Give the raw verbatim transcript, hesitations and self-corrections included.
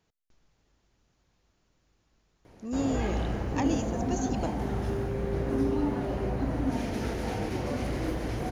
Не, алиса спасибо